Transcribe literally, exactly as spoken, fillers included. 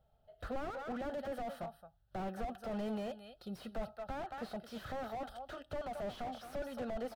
Toi ou l'un de tes enfants. Par exemple, ton aîné qui ne supporte pas que son petit frère rentre tout le temps dans sa chambre sans lui demander